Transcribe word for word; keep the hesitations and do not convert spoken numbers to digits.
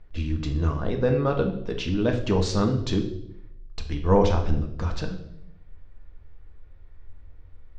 Do you deny, then, madam, that you left your son to... to be brought up in the gutter?"